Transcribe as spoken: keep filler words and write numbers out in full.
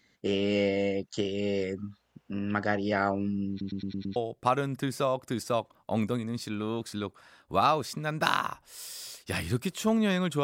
e che magari ha un 어, 발은 들썩들썩, 엉덩이는 실룩실룩. 와우, 신난다. 야, 이렇게 추억 여행을 좋아